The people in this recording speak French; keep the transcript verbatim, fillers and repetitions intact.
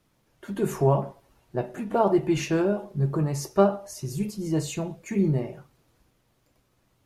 Toutefois, la plupart des pêcheurs ne connaissent pas ses utilisations culinaires.